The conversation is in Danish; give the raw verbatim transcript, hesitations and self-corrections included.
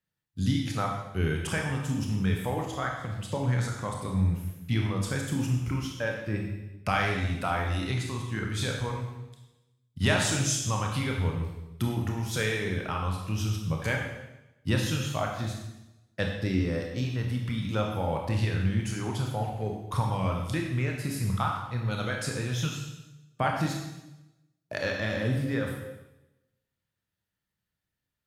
lige knap øh, tre hundrede tusind med forholdstræk, som den står her, så koster den fire hundrede og tres tusind plus alt det dejlige, dejlige ekstraudstyr, vi ser på den. Jeg synes, når man kigger på den, du, du sagde, Anders, du synes, den var grim. Jeg synes faktisk, at det er en af de biler, hvor det her nye Toyota Fortro kommer lidt mere til sin ret, end man er vant til. Jeg synes faktisk, at alle de der